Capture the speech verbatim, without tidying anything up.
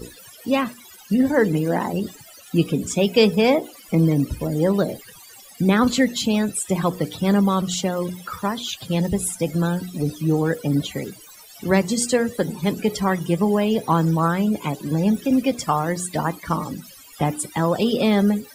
Yeah, you heard me right. You can take a hit and then play a lick. Now's your chance to help the Canna Mom Show crush cannabis stigma with your entry. Register for the Hemp Guitar giveaway online at lamkin guitars dot com. That's L A M